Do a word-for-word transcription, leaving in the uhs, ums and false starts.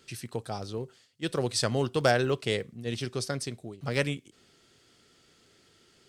specifico caso, io trovo che sia molto bello che nelle circostanze in cui magari